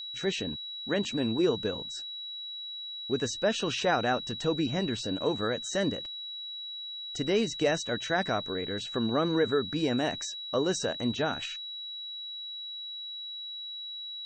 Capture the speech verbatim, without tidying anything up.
Nutrition, Wrenchman Wheel Builds. With a special shout out to Toby Henderson over at Send It. Today's guests are track operators from Rum River B M X, Alyssa and Josh.